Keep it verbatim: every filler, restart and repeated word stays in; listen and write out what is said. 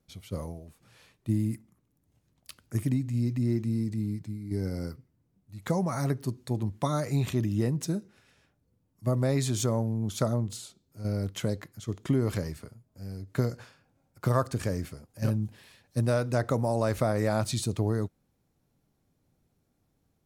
of zo. Of die, weet je, die, die, die, die, die, die, uh, die komen eigenlijk tot, tot een paar ingrediënten waarmee ze zo'n soundtrack uh, een soort kleur geven, uh, k- karakter geven. En, ja. en daar, daar komen allerlei variaties, dat hoor je ook.